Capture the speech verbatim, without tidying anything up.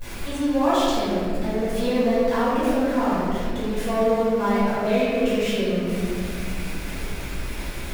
He watched him, and the fear went out of her heart, to be followed by a very bitter shame.